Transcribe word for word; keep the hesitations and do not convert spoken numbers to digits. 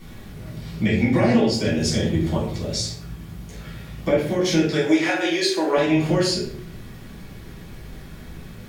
Making bridles then is going to be pointless. But fortunately, we have a use for riding horses.